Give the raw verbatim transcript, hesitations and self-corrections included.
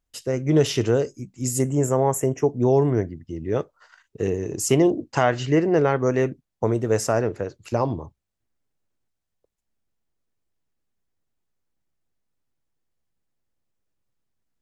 İşte gün aşırı izlediğin zaman seni çok yormuyor gibi geliyor. Ee, senin tercihlerin neler, böyle komedi vesaire mi, fe- falan mı?